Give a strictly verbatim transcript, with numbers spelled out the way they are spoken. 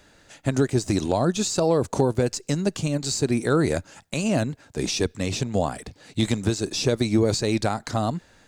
Hendrick is the largest seller of Corvettes in the Kansas City area, and they ship nationwide. You can visit Chevy U S A dot com.